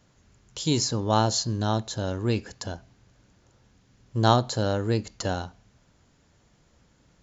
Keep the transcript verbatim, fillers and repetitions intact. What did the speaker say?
Kiss was not rigged. Not rigged.